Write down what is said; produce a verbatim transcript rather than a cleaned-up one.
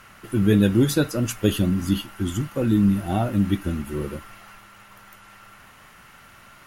Wenn der Durchsatz an Sprechern sich superlinear entwickeln würde.